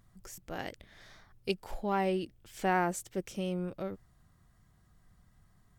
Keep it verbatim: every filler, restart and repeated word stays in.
but it quite fast became a